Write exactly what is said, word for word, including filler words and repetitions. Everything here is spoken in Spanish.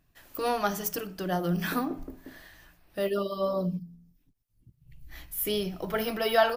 como más estructurado, ¿no? Pero sí, o por ejemplo, yo algo